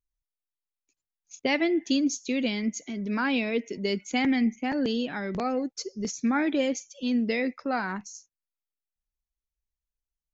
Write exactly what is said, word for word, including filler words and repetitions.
Seventeen students admired that Sam and Sally are both the smartest in their class.